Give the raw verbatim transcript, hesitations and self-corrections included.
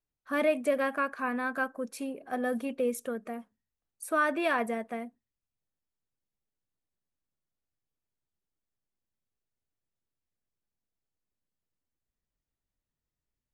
हर एक जगह का खाना का कुछ ही अलग ही टेस्ट होता है। स्वाद ही आ जाता है।